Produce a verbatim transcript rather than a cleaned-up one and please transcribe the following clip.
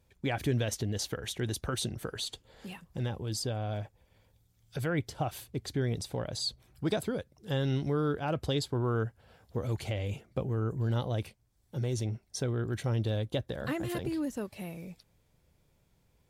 we have to invest in this first, or this person first. Yeah. And that was uh, a very tough experience for us. We got through it, and we're at a place where we're we're okay, but we're we're not like amazing. So we're we're trying to get there. I'm I happy think. with okay.